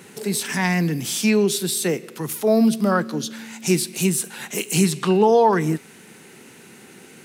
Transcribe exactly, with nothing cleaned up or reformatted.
his hand and heals the sick, performs miracles. His, his, his glory